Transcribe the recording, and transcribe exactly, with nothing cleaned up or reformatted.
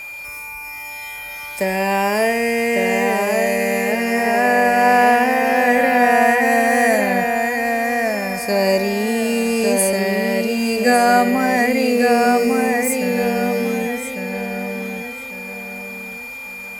सरी सरी ग मरी ग मरी